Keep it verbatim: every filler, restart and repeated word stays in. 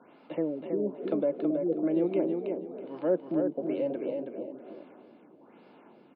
Hang on, come back, come back, come menu again, again. Revert, revert, the end of it, end of it.